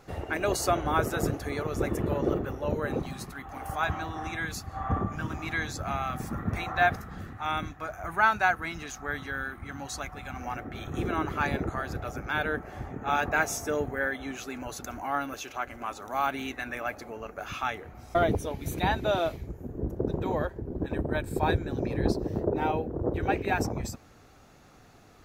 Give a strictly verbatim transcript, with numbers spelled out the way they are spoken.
I know some Mazdas and Toyotas like to go a little bit lower and use three point five milliliters, millimeters of paint depth, um, but around that range is where you're you're most likely going to want to be. Even on high-end cars, it doesn't matter. Uh, that's still where usually most of them are, unless you're talking Maserati, then they like to go a little bit higher. All right, so we scanned the, the door, and it read five millimeters. Now, you might be asking yourself,